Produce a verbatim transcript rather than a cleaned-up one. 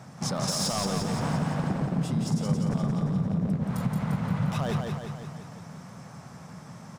It's a solid piece of uh, pipe.